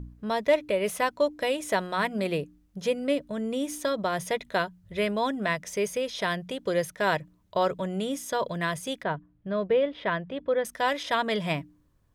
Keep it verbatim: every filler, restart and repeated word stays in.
Mother Teresa को कई सम्मान मिले, जिनमें उन्नीस सौ बासठ का रेमोन मैग्सेसे शांति पुरस्कार और उन्नीस सौ उनासी का नोबेल शांति पुरस्कार शामिल हैं।